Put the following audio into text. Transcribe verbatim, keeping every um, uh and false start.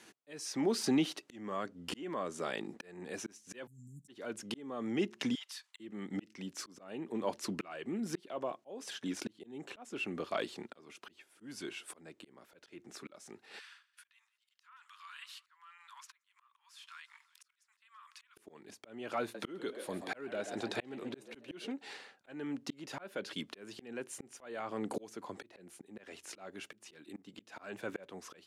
Es muss nicht immer GEMA sein, denn es ist sehr möglich, als GEMA-Mitglied eben Mitglied zu sein und auch zu bleiben, sich aber ausschließlich in den klassischen Bereichen, also sprich physisch, von der GEMA vertreten zu lassen. Für den digitalen Bereich kann man aus der GEMA aussteigen. Zu diesem Thema am Telefon ist bei mir Ralf Böge von Paradise Entertainment und Distribution, einem Digitalvertrieb, der sich in den letzten zwei Jahren große Kompetenzen in der Rechtslage, speziell in digitalen Verwertungsrechten,